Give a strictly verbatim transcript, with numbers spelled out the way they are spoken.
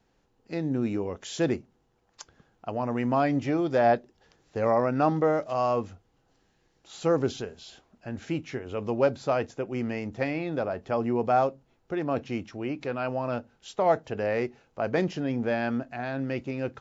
in New York City. I want to remind you that there are a number of services and features of the websites that we maintain that I tell you about pretty much each week, and I want to start today by mentioning them and making a